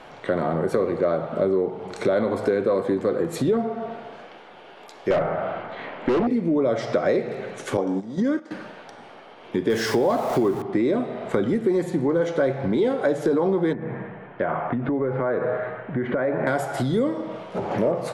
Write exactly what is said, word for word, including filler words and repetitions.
Keine Ahnung, ist auch egal. Also kleineres Delta auf jeden Fall als hier. Ja, wenn die Vola steigt, verliert der Short Put, der verliert, wenn jetzt die Vola steigt, mehr als der Long Gewinn. Ja, wieso, weshalb? Wir steigen erst hier, ne,